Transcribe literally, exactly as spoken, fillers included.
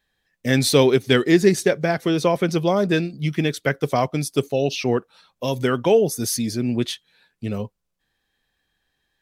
And so if there is a step back for this offensive line, then you can expect the Falcons to fall short of their goals this season, which, you know,